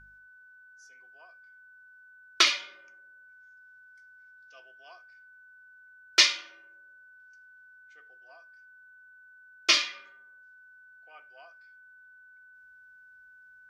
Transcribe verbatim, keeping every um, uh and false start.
Single block. Double block. Triple block. Quad block.